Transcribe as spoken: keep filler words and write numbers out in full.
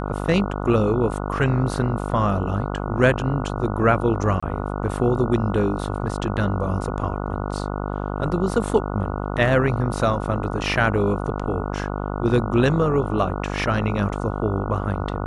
A faint glow of crimson firelight reddened the gravel drive before the windows of Mister Dunbar's apartments, and there was a footman airing himself under the shadow of the porch, with a glimmer of light shining out of the hall behind him.